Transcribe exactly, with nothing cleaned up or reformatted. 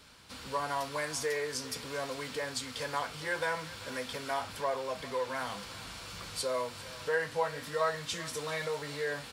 run on Wednesdays and typically on the weekends, you cannot hear them and they cannot throttle up to go around. So very important if you are going to choose to land over here.